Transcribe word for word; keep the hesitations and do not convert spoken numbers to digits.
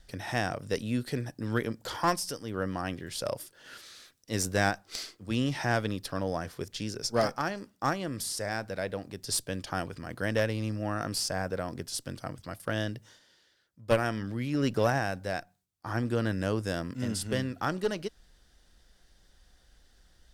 can have, that you can re- constantly remind yourself, is that we have an eternal life with Jesus. Right. I, I'm I am sad that I don't get to spend time with my granddaddy anymore. I'm sad that I don't get to spend time with my friend. But I'm really glad that I'm going to know them mm-hmm. and spend, I'm going to get